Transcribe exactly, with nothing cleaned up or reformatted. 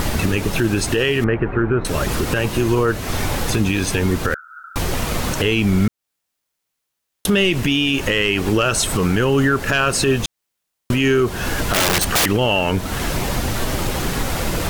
to make it through this day, to make it through this life. We thank you, Lord. It's in Jesus' name we pray. Amen. This may be a less familiar passage to you. Uh, it's pretty long.